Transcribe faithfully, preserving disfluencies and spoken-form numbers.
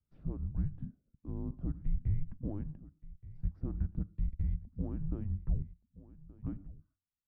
thirty-eight point six hundred thirty-eight point nine two.